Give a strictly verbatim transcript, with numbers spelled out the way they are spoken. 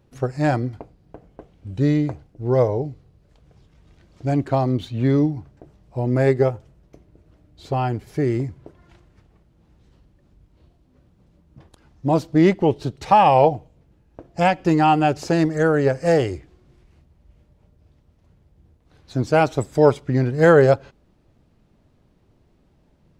For M, d rho, then comes u omega sine phi, must be equal to tau acting on that same area A. Since that's the force per unit area,